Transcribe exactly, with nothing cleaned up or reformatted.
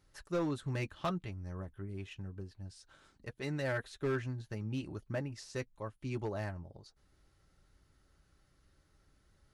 to those who make hunting their recreation or business, if in their excursions they meet with many sick or feeble animals.